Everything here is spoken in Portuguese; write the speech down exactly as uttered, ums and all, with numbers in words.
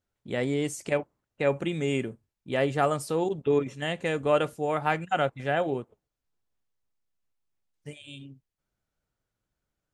E aí esse que é o, que é o primeiro. E aí já lançou o dois, né? Que é o God of War Ragnarok, que já é o outro. Sim.